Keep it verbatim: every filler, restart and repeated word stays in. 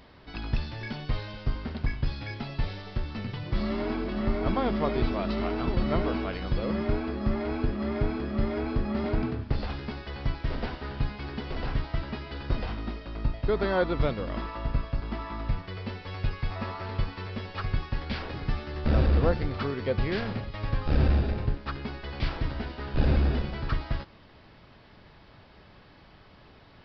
I might have fought these last time. I don't remember fighting them though. Good thing I had Defender up. Now the Wrecking Crew to get here.